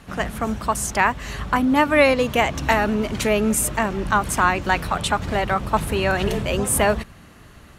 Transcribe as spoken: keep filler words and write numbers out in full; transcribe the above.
From Costa. I never really get um, drinks um, outside like hot chocolate or coffee or anything, so